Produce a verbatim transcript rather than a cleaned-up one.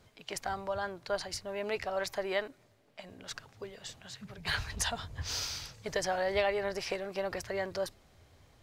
y que estaban volando todas a seis de noviembre y que ahora estarían en Los Capullos, no sé por qué lo pensaba. Entonces ahora llegarían y nos dijeron que no, que estarían todas